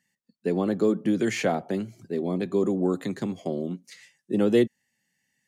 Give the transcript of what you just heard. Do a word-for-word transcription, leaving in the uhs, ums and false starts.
They want to go do their shopping. They want to go to work and come home. You know, they